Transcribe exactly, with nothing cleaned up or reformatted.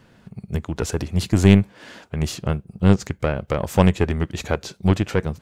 Ne, gut, das hätte ich nicht gesehen. Wenn ich, ne, es gibt bei, bei Auphonic ja die Möglichkeit, Multitrack